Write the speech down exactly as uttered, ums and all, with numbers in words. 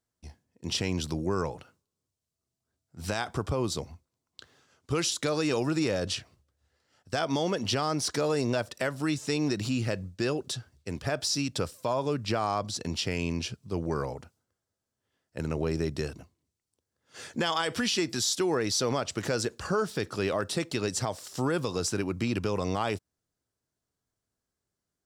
and change the world. That proposal pushed Scully over the edge. At that moment, John Scully left everything that he had built in Pepsi to follow Jobs and change the world. And in a way, they did. Now, I appreciate this story so much because it perfectly articulates how frivolous that it would be to build a life